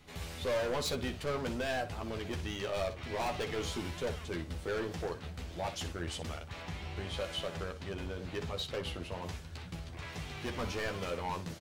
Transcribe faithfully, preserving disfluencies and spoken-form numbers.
So once I determine that, I'm going to get the uh, rod that goes through the tilt tube. Very important. Lots of grease on that. Grease that sucker up, get it in, get my spacers on, get my jam nut on.